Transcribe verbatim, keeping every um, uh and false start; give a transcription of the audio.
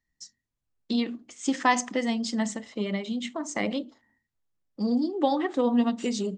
e se faz presente nessa feira, a gente consegue um bom retorno, eu acredito.